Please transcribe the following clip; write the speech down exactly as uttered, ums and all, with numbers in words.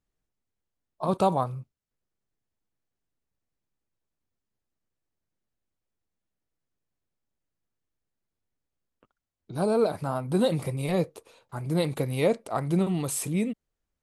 اه طبعا. لا لا لا، احنا عندنا امكانيات، عندنا امكانيات، عندنا ممثلين